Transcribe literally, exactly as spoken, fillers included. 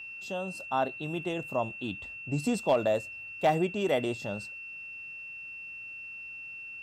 radiations are emitted from it. This is called as cavity radiations.